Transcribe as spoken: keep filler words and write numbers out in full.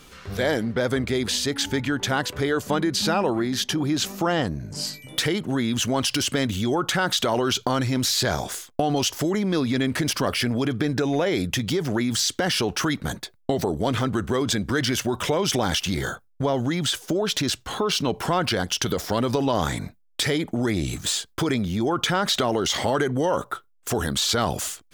Then Bevin gave six-figure taxpayer-funded salaries to his friends. Tate Reeves wants to spend your tax dollars on himself. Almost forty million dollars in construction would have been delayed to give Reeves special treatment. Over one hundred roads and bridges were closed last year, while Reeves forced his personal projects to the front of the line. Tate Reeves, putting your tax dollars hard at work for himself.